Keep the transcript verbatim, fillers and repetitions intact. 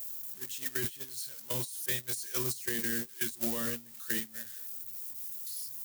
Richie Rich's most famous illustrator is Warren Kramer.